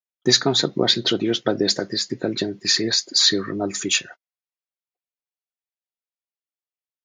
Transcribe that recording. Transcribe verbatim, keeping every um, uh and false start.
This concept was introduced by the statistical geneticist Sir Ronald Fisher.